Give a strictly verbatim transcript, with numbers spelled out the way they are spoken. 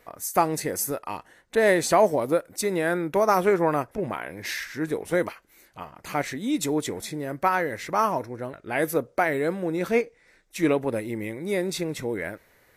桑切斯啊，这小伙子今年多大岁数呢？不满十九岁吧。啊，他是一九九七年八月十八号出生，来自拜仁慕尼黑俱乐部的一名年轻球员。